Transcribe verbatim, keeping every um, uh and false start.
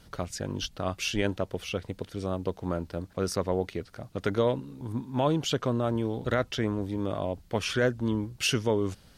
edukacja niż ta przyjęta powszechnie, potwierdzona dokumentem Władysława Łokietka. Dlatego w moim przekonaniu raczej mówimy o pośrednim przywoływaniu